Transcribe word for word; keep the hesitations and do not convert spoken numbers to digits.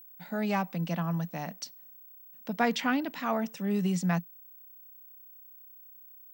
hurry up and get on with it. But by trying to power through these methods,